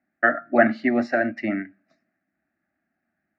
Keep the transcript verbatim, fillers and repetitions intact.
when he was seventeen.